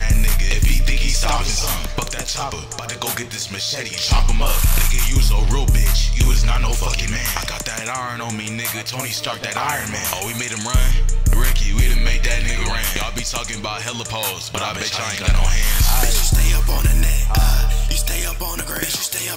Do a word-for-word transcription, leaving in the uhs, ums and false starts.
That nigga, if he think he stopping something, fuck that chopper, about to go get this machete, chop him up. Nigga, you so real bitch, you is not no fucking man. I got that iron on me, nigga, Tony Stark, that Iron Man. Oh, we made him run? Ricky, we done made that nigga ran. Y'all be talking about hella pose, but I bet y'all ain't got no hands. Bitch, you stay up on the net, uh, you stay up on the grass, you stay up